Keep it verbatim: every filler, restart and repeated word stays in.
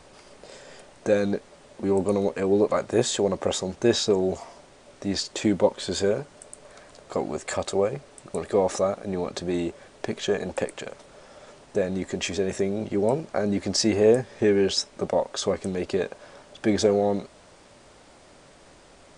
then we are going to, it will look like this. You want to press on this little, these two boxes here, got with cutaway. You want to go off that, and you want it to be picture in picture. Then you can choose anything you want, and you can see here, here is the box, so I can make it as big as I want,